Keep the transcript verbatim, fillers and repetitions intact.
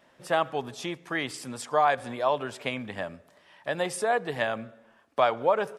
In the temple, the chief priests and the scribes and the elders came to him, and they said to him, "By what authority